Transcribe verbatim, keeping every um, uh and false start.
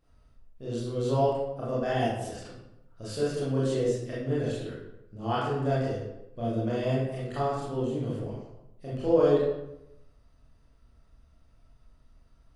is the result of a bad system, a system which is administered, not invented, by the man in constable's uniform, employed